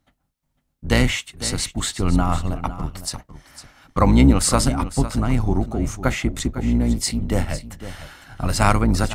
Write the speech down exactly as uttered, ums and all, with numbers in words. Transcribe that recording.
Déšť se spustil náhle a prudce. Proměnil saze a pot na jeho rukou v kaši připomínající dehet, ale zároveň začal